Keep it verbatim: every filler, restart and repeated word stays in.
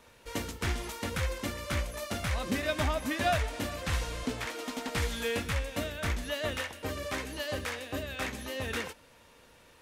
महाफिरे महाफिरे ले ले ले ले ले ले